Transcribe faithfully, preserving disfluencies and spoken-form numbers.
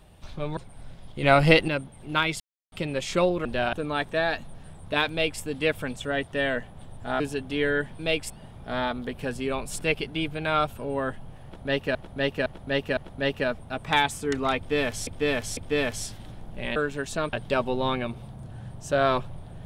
when we're, you know, hitting a nice in the shoulder and uh, something like that, that makes the difference right there. Uh, as a deer makes um, because you don't stick it deep enough or make a make a make a make a, a pass through like this, like this, like this, and or something double lung them. So